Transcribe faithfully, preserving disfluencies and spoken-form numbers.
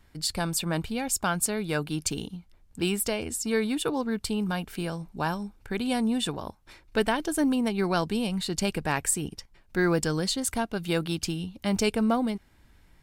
It comes from N P R sponsor Yogi Tea. These days, your usual routine might feel, well, pretty unusual. But that doesn't mean that your well-being should take a back seat. Brew a delicious cup of Yogi Tea and take a moment